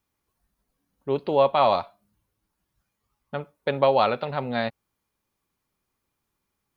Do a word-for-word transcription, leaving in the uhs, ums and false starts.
รู้ตัวเปล่าอ่ะน้ำเป็นเบาหวานแล้วต้องทำไง